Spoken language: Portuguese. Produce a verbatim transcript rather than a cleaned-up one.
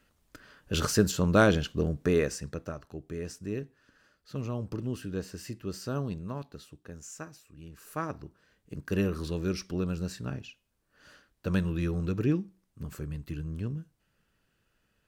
As recentes sondagens que dão o P S empatado com o P S D são já um prenúncio dessa situação e nota-se o cansaço e enfado em querer resolver os problemas nacionais. Também no dia um de abril, não foi mentira nenhuma,